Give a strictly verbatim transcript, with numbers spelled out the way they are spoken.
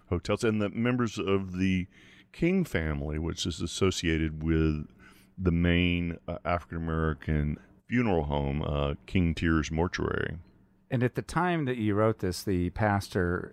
hotels. And the members of the King family, which is associated with the main uh, African-American funeral home, uh, King Tears Mortuary. And at the time that you wrote this, the pastor